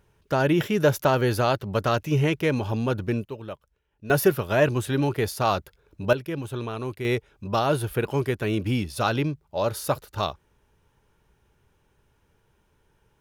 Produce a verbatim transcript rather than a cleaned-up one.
تاریخی دستاویزات بتاتی ہیں کہ محمد بن تغلق نہ صرف غیر مسلموں کے ساتھ بلکہ مسلمانوں کے بعض فرقوں کے تئیں بھی ظالم اور سخت تھا۔